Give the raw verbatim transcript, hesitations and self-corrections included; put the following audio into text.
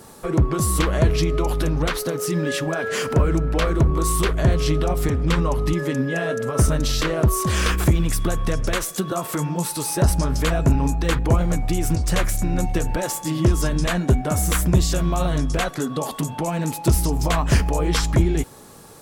Boy, du bist so edgy, doch den Rap-Style ziemlich wack. Boy, du Boy, du bist so edgy, da fehlt nur noch die Vignette. Was ein Scherz, Phoenix bleibt der Beste, dafür musst du's erstmal werden. Und der Boy mit diesen Texten nimmt der Beste hier sein Ende. Das ist nicht einmal ein Battle, doch du Boy nimmst es so wahr. Boy, ich spiele